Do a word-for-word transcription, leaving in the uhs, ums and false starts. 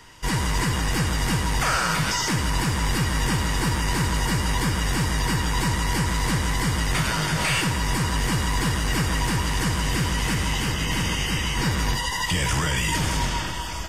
Get ready.